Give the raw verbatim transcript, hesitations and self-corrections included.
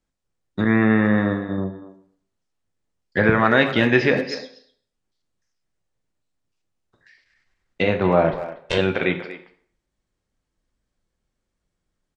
Mm, ¿el hermano de quién decías? Edward, el Rick.